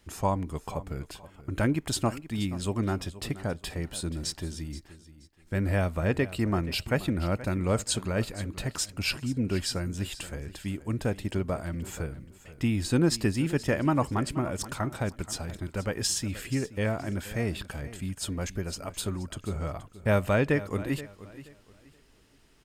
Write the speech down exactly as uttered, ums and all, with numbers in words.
Form gekoppelt. Und dann gibt es noch die sogenannte Ticker-Tape-Synästhesie. Wenn Herr Waldeck jemanden sprechen hört, dann läuft zugleich ein Text geschrieben durch sein Sichtfeld, wie Untertitel bei einem Film. Die Synästhesie wird ja immer noch manchmal als Krankheit bezeichnet, dabei ist sie viel eher eine Fähigkeit, wie zum Beispiel das absolute Gehör. Herr Waldeck und ich